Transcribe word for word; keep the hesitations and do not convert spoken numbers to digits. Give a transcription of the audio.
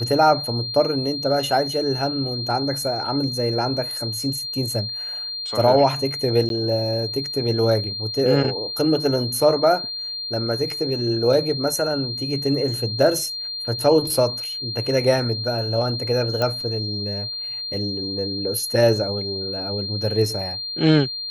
بتلعب، فمضطر ان انت بقى عايز شايل الهم، وانت عندك س- عامل زي اللي عندك خمسين ستين سنة، صحيح. تروح تكتب ال تكتب الواجب وت... امم. قمة الانتصار بقى لما تكتب الواجب مثلا، تيجي تنقل في الدرس فتفوت سطر، انت كده جامد بقى، اللي هو انت كده بتغفل ال... ال... الأستاذ أو ال... أو المدرسة يعني. امم.